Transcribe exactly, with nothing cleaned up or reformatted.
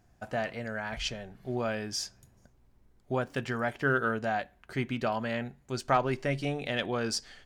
that interaction was what the director or that creepy doll man was probably thinking, and it was